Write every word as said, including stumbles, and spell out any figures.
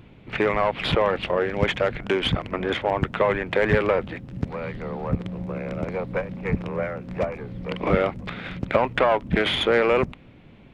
I'm feeling awful sorry for you and wished I could do something. I just wanted to call you and tell you I loved you. Well, you're a wonderful man. I got a bad case of laryngitis, but... Well, don't talk. Just say a little...